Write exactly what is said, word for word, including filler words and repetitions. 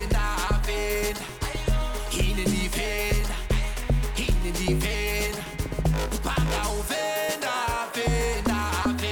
der vind, hende i vind, hende i vind.